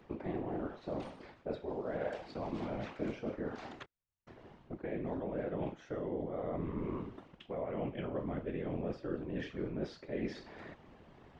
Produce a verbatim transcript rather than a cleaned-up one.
paint liner. So that's where we're at. So I'm going to finish up here. Okay, normally I don't show, um, well, I don't interrupt my video unless there's an issue. In this case,